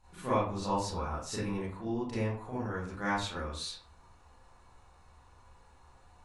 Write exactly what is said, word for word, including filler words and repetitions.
Frog was also out, sitting in a cool, damp corner of the grass rows.